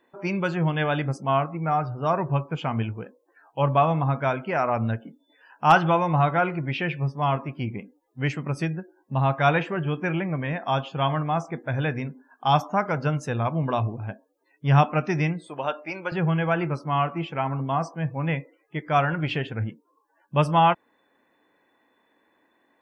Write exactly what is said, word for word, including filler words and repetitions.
तीन बजे होने वाली भस्म आरती में आज हजारों भक्त शामिल हुए और बाबा महाकाल की आराधना की। आज बाबा महाकाल की विशेष भस्म आरती की गई। विश्व प्रसिद्ध महाकालेश्वर ज्योतिर्लिंग में आज श्रावण मास के पहले दिन आस्था का जन सैलाब उमड़ा हुआ है। यहाँ प्रतिदिन सुबह तीन बजे होने वाली भस्म आरती श्रावण मास में होने के कारण विशेष रही। भस्म आरती